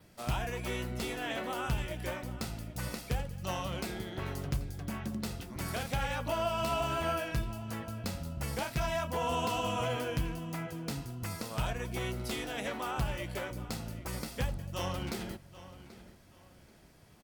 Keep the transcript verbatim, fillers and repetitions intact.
Аргентина, Ямайка, пять ноль. Какая боль, какая боль. Аргентина, Ямайка, пять ноль.